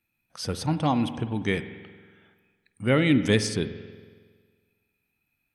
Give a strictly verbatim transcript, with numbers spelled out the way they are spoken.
So sometimes people get very invested